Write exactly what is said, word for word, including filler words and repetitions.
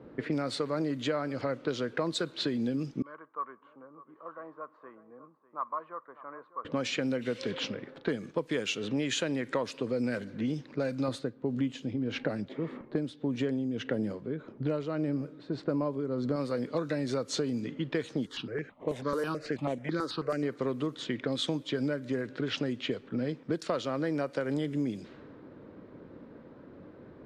Finansowanie działań o charakterze koncepcyjnym, merytorycznym i organizacyjnym na bazie określonej społeczności energetycznej, w tym po pierwsze zmniejszenie kosztów energii dla jednostek publicznych i mieszkańców, w tym spółdzielni mieszkaniowych, wdrażaniem systemowych rozwiązań organizacyjnych i technicznych pozwalających na bilansowanie produkcji i konsumpcji energii elektrycznej i cieplnej wytwarzanej na terenie gmin.